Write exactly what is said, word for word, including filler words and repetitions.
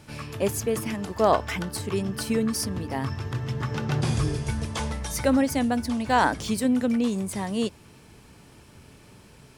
에스비에스 한국어 간추린 주요 뉴스입니다. 스캇 모리스 연방총리가 기준금리 인상이